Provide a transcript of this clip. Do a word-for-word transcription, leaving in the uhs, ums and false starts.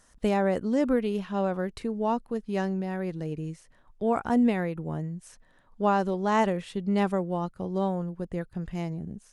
They are at liberty, however, to walk with young married ladies or unmarried ones, while the latter should never walk alone with their companions.